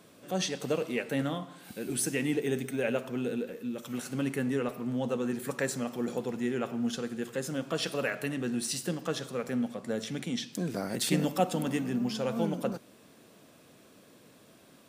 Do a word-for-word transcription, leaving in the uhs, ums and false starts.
بقاش يقدر يعطينا الاستاذ يعني الى ديك على قبل قبل الخدمه اللي كندير، على قبل المواظبه ديالي في القسم، على قبل الحضور ديالي، على قبل المشاركه ديالي في القسم، ما يبقاش يقدر يعطيني بهذا السيستم، ما يبقاش يقدر يعطيني النقاط. لا هادشي ما كاينش، هادشي النقاط هما ديال المشاركه والنقاط